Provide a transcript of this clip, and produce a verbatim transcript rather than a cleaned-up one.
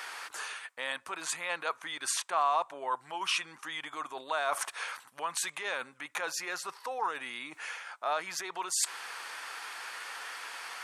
and put his hand up for you to stop or motion for you to go to the left. Once again, because he has authority, uh, he's able to